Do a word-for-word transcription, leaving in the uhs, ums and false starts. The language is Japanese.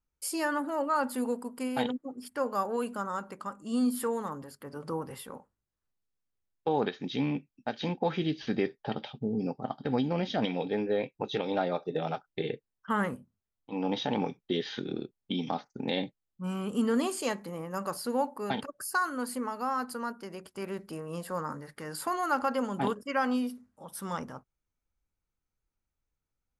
シアの方が中国系のはい。人が多いかなってか印象なんですけど、どうでしょそうですね。人、あ人口比率で言ったら多分多いのかな。でもインドネシアにも全然もちろんいないわけではなくて、う？はい。インドネシアにも一定数いますね。ね、インドネシアってね、なんかすごくたはい。くさんの島が集まってできてるっていう印象なんですけど、その中でもはい。どちらにお住まいだ？